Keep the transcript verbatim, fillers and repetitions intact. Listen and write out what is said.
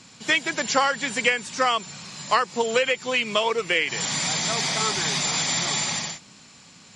I think that the charges against Trump are politically motivated. No comment.